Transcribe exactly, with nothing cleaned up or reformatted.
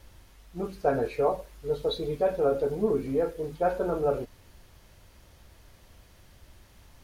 No obstant això, les facilitats de la tecnologia contrasten amb la realitat.